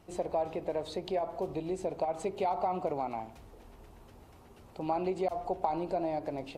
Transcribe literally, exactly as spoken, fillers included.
सरकार की तरफ से कि आपको दिल्ली सरकार से क्या काम करवाना है। तो मान लीजिए आपको पानी का नया कनेक्शन